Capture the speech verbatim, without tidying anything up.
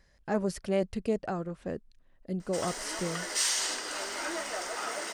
I was glad to get out of it and go upstairs.